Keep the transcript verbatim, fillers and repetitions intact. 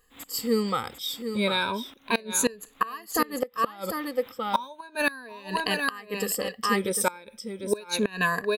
too much, too you know. Much, and you know? since I started the club, I started the club. All women are in, women and are I get to sit to decide, to decide which men are which